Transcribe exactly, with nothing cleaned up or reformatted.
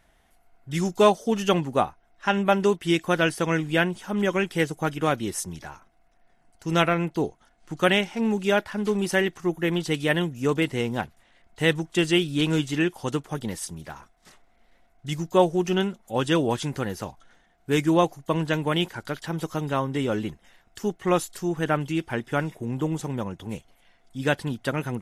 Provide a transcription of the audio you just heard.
미국과 호주 정부가 한반도 비핵화 달성을 위한 협력을 계속하기로 합의했습니다. 두 나라는 또 북한의 핵무기와 탄도미사일 프로그램이 제기하는 위협에 대응한 대북제재 이행 의지를 거듭 확인했습니다. 미국과 호주는 어제 워싱턴에서 외교와 국방장관이 각각 참석한 가운데 열린 투 플러스 투 회담 뒤 발표한 공동 성명을 통해 이 같은 입장을 강조했습니다.